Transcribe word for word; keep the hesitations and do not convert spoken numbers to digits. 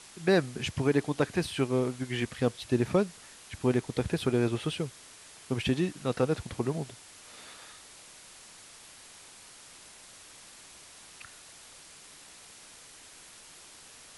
Même, je pourrais les contacter sur, euh, vu que j'ai pris un petit téléphone, je pourrais les contacter sur les réseaux sociaux. Comme je t'ai dit, l'Internet contrôle le monde.